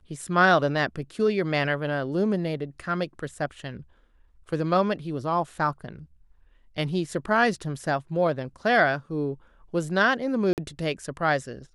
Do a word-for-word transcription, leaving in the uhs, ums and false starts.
He smiled in that peculiar manner of an illuminated comic perception. For the moment he was all falcon, and he surprised himself more than Clara, who was not in the mood to take surprises.